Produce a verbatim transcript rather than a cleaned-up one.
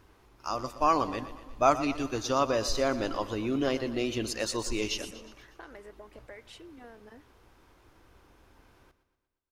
Out of Parliament, Bartley took a job as chairman of the United Nations Association. Ah, mas é bom que é pertinho, né?